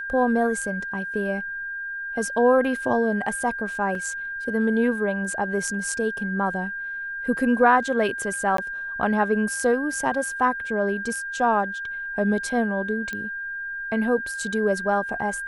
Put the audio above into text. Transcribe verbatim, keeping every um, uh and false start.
Poor Millicent, I fear, has already fallen a sacrifice to the maneuverings of this mistaken mother, who congratulates herself on having so satisfactorily discharged her maternal duty, and hopes to do as well for Esther.